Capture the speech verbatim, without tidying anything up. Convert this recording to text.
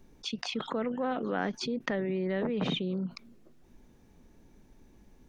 iki gikorwa bacyitabira bishimye